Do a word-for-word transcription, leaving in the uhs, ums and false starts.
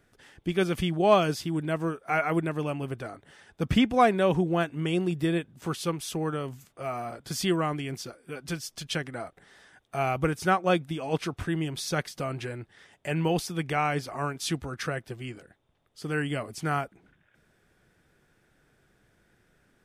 Because if he was, he would never. I, I would never let him live it down. The people I know who went mainly did it for some sort of uh, to see around the inside, uh, to to check it out. Uh, but it's not like the ultra premium sex dungeon, and most of the guys aren't super attractive either. So there you go. It's not.